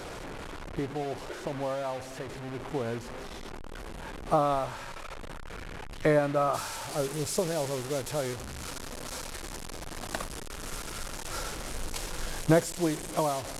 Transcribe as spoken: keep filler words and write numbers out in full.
people somewhere else taking the quiz. Uh, and uh, I, there's something else I was going to tell you. Next week, oh well,